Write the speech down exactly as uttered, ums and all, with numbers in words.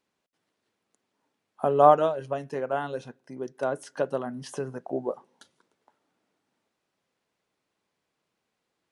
Alhora es va integrar en les activitats catalanistes de Cuba.